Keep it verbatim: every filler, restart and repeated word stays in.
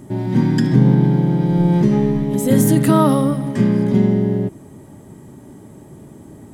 Is this the cause?